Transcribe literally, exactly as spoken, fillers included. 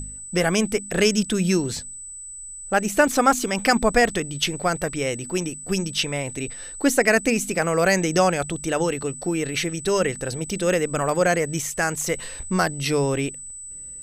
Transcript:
veramente ready to use. La distanza massima in campo aperto è di cinquanta piedi, quindi quindici metri. Questa caratteristica non lo rende idoneo a tutti i lavori con cui il ricevitore e il trasmettitore debbano lavorare a distanze maggiori.